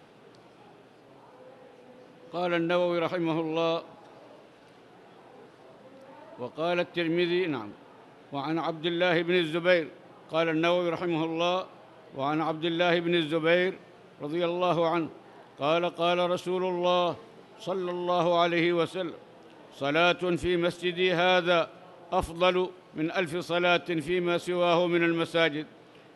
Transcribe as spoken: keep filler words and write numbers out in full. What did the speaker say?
قال النووي رحمه الله: وقال الترمذي نعم وعن عبد الله بن الزبير. قال النووي رحمه الله: وعن عبد الله بن الزبير رضي الله عنه قال: قال رسول الله صلى الله عليه وسلم: صلاة في مسجدي هذا أفضل من ألف صلاة فيما سواه من المساجد.